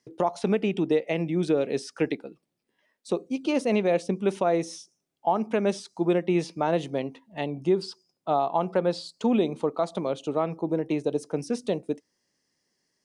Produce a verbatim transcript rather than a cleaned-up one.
proximity to the end user is critical. So E K S Anywhere simplifies on-premise Kubernetes management and gives uh, on-premise tooling for customers to run Kubernetes that is consistent with